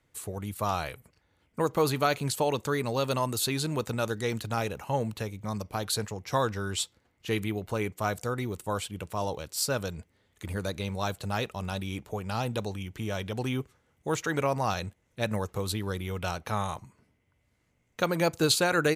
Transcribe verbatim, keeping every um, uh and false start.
forty-five. North Posey Vikings fall to three and eleven on the season with another game tonight at home taking on the Pike Central Chargers. J V will play at five thirty with varsity to follow at seven. You can hear that game live tonight on ninety-eight point nine W P I W or stream it online at north posey radio dot com. Coming up this Saturday,